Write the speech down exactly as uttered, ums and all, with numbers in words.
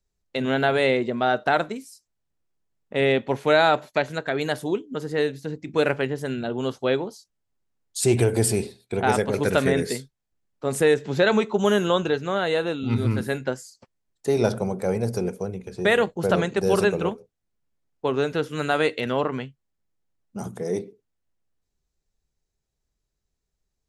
en una nave llamada TARDIS. Eh, por fuera pues, parece una cabina azul. No sé si has visto ese tipo de referencias en algunos juegos. Sí, creo que sí. Creo que sé Ah, a pues cuál te justamente. refieres. Entonces, pues era muy común en Londres, ¿no? Allá de los Ujú. sesentas. Sí, las como cabinas telefónicas, sí, Pero pero justamente de por ese dentro, color. por dentro es una nave enorme. Ok.